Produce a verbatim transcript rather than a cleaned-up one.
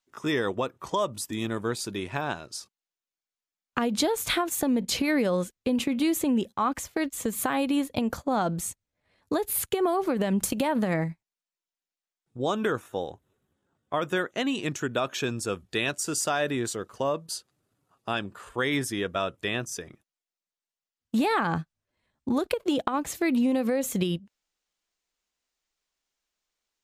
clear what clubs the university has. I just have some materials introducing the Oxford societies and clubs. Let's skim over them together. Wonderful. Are there any introductions of dance societies or clubs? I'm crazy about dancing. Yeah. Look at the Oxford University